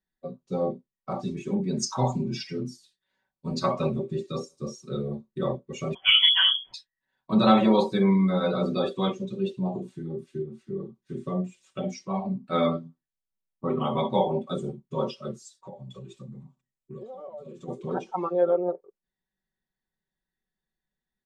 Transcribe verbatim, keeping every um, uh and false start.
Da hatte ich mich irgendwie ins Kochen gestürzt und habe dann wirklich das, das äh, ja, wahrscheinlich. Und dann habe ich aber aus dem, äh, also da ich Deutschunterricht mache für, für, für, für Fremd, Fremdsprachen, äh, habe ich dann einfach Koch und also Deutsch als Kochunterricht dann gemacht. Oder ja, Kochunterricht auf Deutsch. Da kann man ja dann